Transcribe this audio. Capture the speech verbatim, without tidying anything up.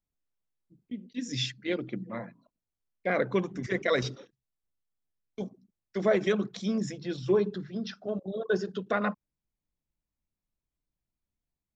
Que desespero que bate. Cara, quando tu vê aquelas. Tu, tu vai vendo quinze, dezoito, vinte comandas e tu tá na